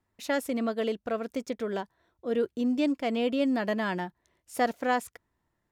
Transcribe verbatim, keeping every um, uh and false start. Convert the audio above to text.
സിനിമകളിൽ പ്രവർത്തിച്ചിട്ടുള്ള ഒരു Indian Canadian നടനാണ് സർഫറാസ് ഖാൻ.